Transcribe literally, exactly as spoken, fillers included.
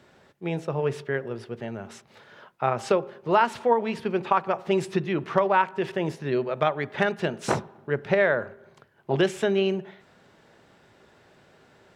It means the Holy Spirit lives within us. Uh, so the last four weeks we've been talking about things to do, proactive things to do, about repentance, repair, listening,